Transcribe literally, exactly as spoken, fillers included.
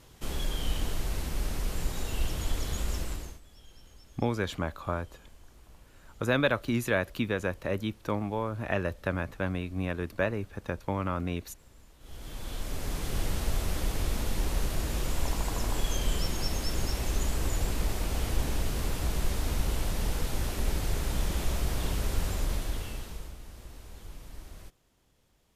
Mózes meghalt. Az ember, aki Izraelt kivezette Egyiptomból, el lett temetve még mielőtt beléphetett volna a nép.